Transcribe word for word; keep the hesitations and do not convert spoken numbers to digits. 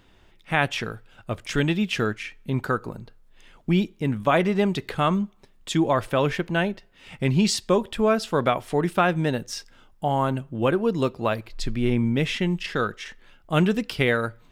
Hatcher of Trinity Church in Kirkland. We invited him to come to our fellowship night, and he spoke to us for about forty-five minutes on what it would look like to be a mission church under the care